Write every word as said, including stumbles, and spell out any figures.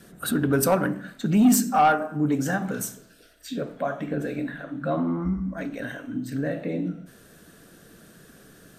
a suitable solvent. So these are good examples. Instead of particles, I can have gum, I can have gelatin,